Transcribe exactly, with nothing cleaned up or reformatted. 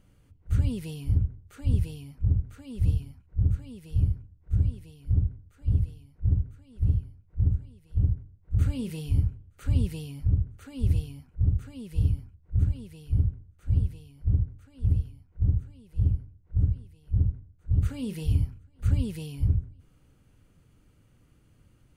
Preview, preview, preview, preview, preview, preview, preview, preview, preview, preview, preview, preview, preview, preview, preview, preview, preview, preview.